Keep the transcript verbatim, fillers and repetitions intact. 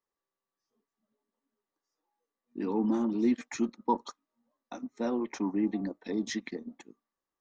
The old man leafed through the book, and fell to reading a page he came to.